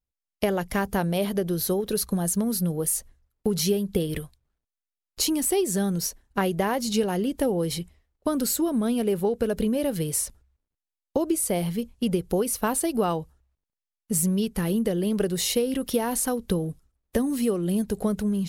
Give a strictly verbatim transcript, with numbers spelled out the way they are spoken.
Ela cata a merda dos outros com as mãos nuas, o dia inteiro. Tinha seis anos, a idade de Lalita hoje, quando sua mãe a levou pela primeira vez. Observe e depois faça igual. Smita ainda lembra do cheiro que a assaltou, tão violento quanto um